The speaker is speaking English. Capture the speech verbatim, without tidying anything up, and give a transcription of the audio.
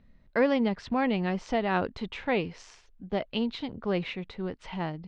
Early next morning I set out to trace the ancient glacier to its head.